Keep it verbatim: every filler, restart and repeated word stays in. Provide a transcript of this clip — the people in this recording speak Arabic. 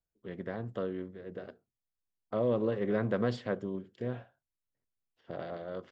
ويا جدعان طيب ده، اه والله يا جدعان ده مشهد وبتاع. ف...